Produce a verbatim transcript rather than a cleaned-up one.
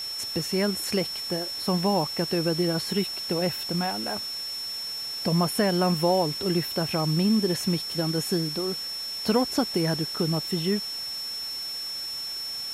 speciellt släkte som vakat över deras rykte och eftermäle. De har sällan valt att lyfta fram mindre smickrande sidor, trots att det hade kunnat fördjupa